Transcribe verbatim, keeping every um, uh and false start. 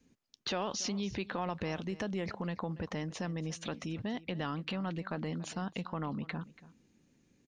Ciò significò la perdita di alcune competenze amministrative ed anche una decadenza economica.